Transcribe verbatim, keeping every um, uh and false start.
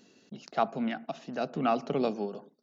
Il capo mi ha affidato un altro lavoro.